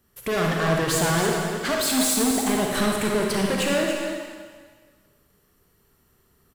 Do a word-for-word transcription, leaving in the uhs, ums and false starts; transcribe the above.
Fear on either side helps you sleep at a comfortable temperature.